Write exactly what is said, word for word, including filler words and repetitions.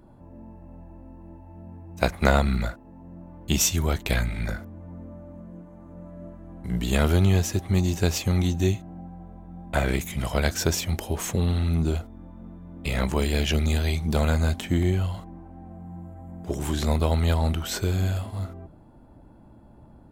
Satnam, ici Wakan. Bienvenue à cette méditation guidée avec une relaxation profonde et un voyage onirique dans la nature pour vous endormir en douceur